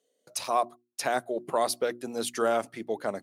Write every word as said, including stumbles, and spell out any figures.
top tackle prospect in this draft. People kind of